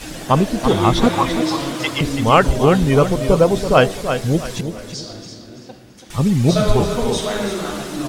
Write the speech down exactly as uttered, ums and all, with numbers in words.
আমি কিন্তু আশা করি যে স্মার্ট হোম নিরাপত্তা ব্যবস্থায় মুখ আমি মুগ্ধ।